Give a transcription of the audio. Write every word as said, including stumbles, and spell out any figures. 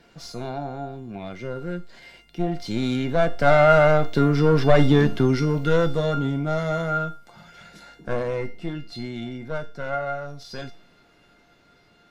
Moi je veux cultivateur, toujours joyeux, toujours de bonne humeur. Et cultivateur, c'est le